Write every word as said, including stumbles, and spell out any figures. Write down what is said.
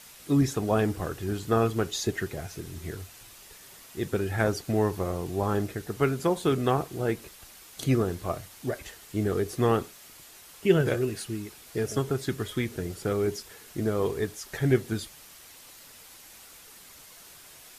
at least the lime part. There's not as much citric acid in here. It, but it has more of a lime character. But it's also not like key lime pie. Right. You know, it's not... Key lime's really sweet. Yeah, it's yeah. not that super sweet thing. So it's, you know, it's kind of this...